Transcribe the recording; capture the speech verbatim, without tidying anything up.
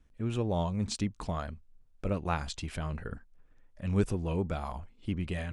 It was a long and steep climb, but at last he found her, and with a low bow he began